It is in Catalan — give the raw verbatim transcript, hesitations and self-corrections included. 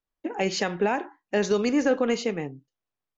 eixamplar els dominis del coneixement.